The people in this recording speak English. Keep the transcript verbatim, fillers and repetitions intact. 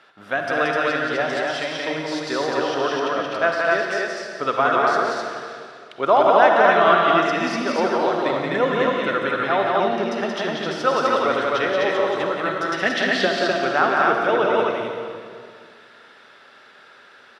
Ventilators, yes, shamefully still a shortage of test kits for the viruses. With all of that going on, it is easy to overlook the millions that are being held in detention facilities, whether jails or immigrant detention centers, without the ability